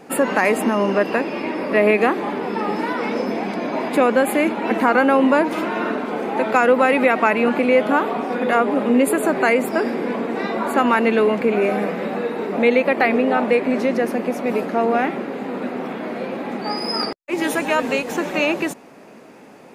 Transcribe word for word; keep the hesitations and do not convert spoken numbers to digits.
सत्ताईस नवंबर तक रहेगा। चौदह से अठारह नवंबर तक कारोबारी व्यापारियों के लिए था, अब उन्नीस से सत्ताईस तक सामान्य लोगों के लिए है। मेले का टाइमिंग आप देख लीजिए जैसा कि इसमें लिखा हुआ है। जैसा कि आप देख सकते हैं कि